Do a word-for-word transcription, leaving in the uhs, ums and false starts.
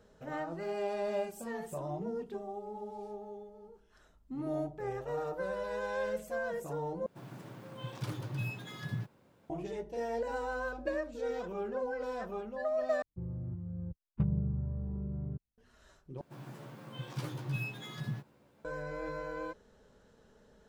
Avait cinq cents moutons. Mon père avait cinq cents moutons. J'étais la bergère, long l'air, long l'air.